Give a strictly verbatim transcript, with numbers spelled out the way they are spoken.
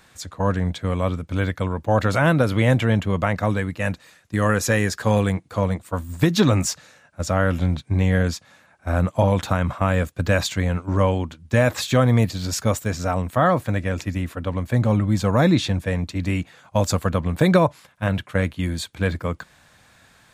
It's according to a lot of the political reporters. And as we enter into a bank holiday weekend, the R S A is calling calling for vigilance as Ireland nears an all-time high of pedestrian road deaths. Joining me to discuss this is Alan Farrell, Fine Gael T D for Dublin Fingal, Louise O'Reilly, Sinn Féin T D, also for Dublin Fingal, and Craig Hughes, political